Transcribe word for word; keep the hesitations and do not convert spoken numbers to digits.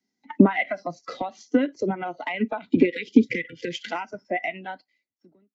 mal etwas, was kostet, sondern was einfach die Gerechtigkeit auf der Straße verändert zugunsten